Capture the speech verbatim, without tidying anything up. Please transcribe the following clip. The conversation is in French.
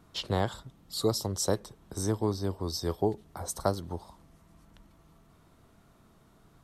Schner, soixante-sept, zéro zéro zéro à Strasbourg